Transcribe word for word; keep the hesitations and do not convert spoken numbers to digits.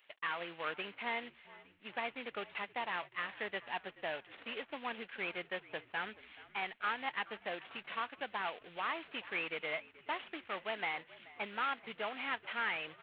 Allie Worthington. You guys need to go check that out after this episode. She is the one who created this system, and on the episode she talks about why she created it, especially for women and moms who don't have time